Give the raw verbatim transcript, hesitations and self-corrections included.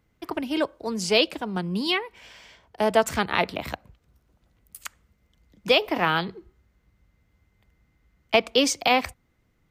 op een hele onzekere manier uh, dat gaan uitleggen. Denk eraan, het is echt